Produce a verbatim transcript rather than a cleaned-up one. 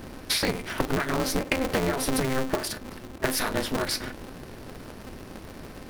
See, I'm not going to listen to anything else until you request it. That's how this works.